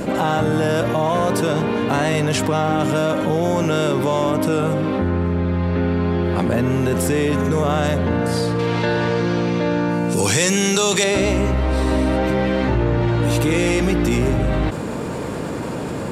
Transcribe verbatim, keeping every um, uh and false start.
Alle Orte, eine Sprache ohne Worte. Am Ende zählt nur eins. Wohin du gehst, ich geh mit dir.